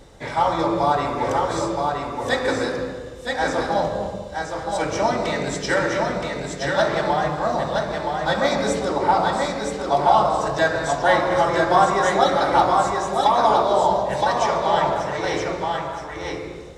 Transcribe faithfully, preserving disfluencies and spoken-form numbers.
How your body works. How your body works. Think of it Think as a home. As a home. So join me in this journey. Join me in this journey. And let your mind roam. And let your mind I made this little house. I made this little a model to demonstrate how your body is like a house. Follow along and let your mind create. Let your mind create.